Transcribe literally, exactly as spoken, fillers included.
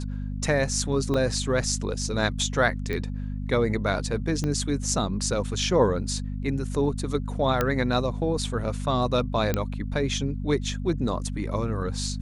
Tess was less restless and abstracted, going about her business with some self-assurance in the thought of acquiring another horse for her father by an occupation which would not be onerous.